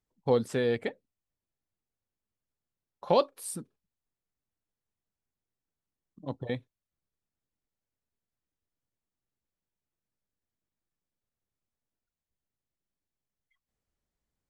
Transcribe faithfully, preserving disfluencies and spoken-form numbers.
Holse, ¿qué? Hots. Ok.